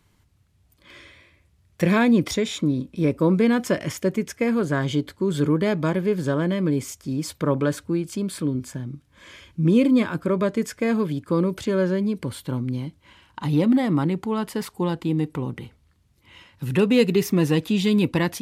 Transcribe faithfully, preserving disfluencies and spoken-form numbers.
Trhání třešní je kombinace estetického zážitku z rudé barvy v zeleném listí s probleskujícím sluncem, mírně akrobatického výkonu při lezení po stromě a jemné manipulace s kulatými plody. V době, kdy jsme zatíženi prací